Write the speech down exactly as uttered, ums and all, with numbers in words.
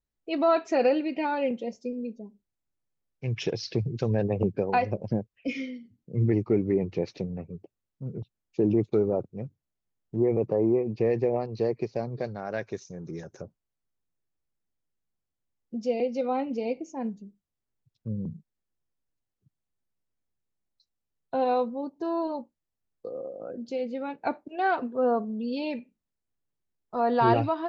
ये बहुत सरल भी था और इंटरेस्टिंग भी था। इंटरेस्टिंग तो मैं नहीं अ- कहूंगा। बिल्कुल भी इंटरेस्टिंग नहीं था। चलिए कोई बात नहीं। ये बताइए, जय जवान जय किसान का नारा किसने दिया था? जय जवान जय किसान थी। हम्म। अ, वो तो अ, जय जवान अपना अ, ये अ, लाल ला बहादुर